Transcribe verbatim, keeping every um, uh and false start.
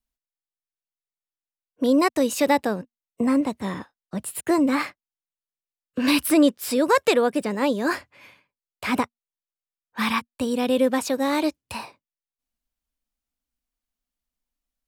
みんなと一緒だとなんだか落ち着くんだ。別に強がってるわけじゃないよ。ただ笑っていられる場所があるって。